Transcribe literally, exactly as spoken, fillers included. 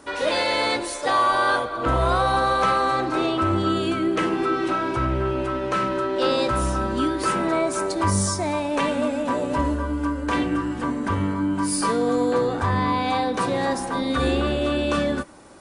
Can't stop wanting you. It's useless to say, so I'll just live